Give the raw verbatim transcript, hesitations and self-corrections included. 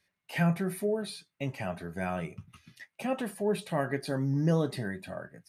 Counterforce and countervalue. Counterforce targets are military targets.